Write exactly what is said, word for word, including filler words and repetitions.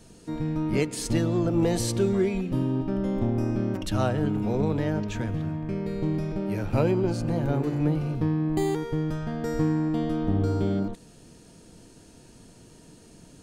Yet still a mystery. Tired, worn out traveller, your home is now with me.